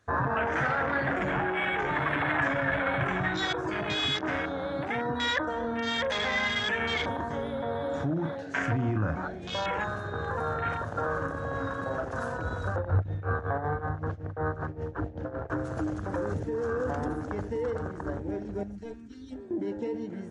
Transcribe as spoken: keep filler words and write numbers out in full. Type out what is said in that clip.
Put svile.